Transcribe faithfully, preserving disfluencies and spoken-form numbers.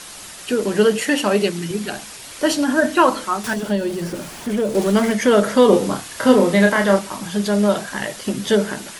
就我觉得缺少一点美感。但是呢，它的教堂它就很有意思，就是我们当时去了科隆嘛，科隆那个大教堂是真的还挺震撼的。